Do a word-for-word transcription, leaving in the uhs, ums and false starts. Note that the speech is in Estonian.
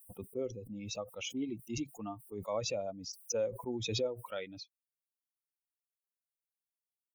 pöörded nii Saakašvilit isikuna kui ka asjaajamist Gruusias ja Ukrainas.